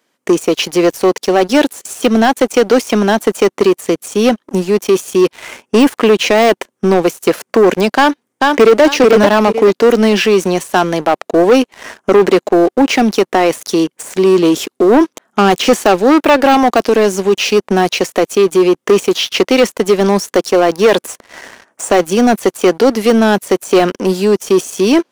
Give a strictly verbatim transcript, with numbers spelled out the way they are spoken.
тысяч девятьсот килогерц с семнадцати до семнадцати тридцати ю ти си и включает новости вторника, передачу «Панорама культурной жизни» с Анной Бабковой, рубрику «Учим китайский» с Лилей У, а часовую программу, которая звучит на частоте девять тысяч четыреста девяносто килогерц с одиннадцати до двенадцати ю ти си,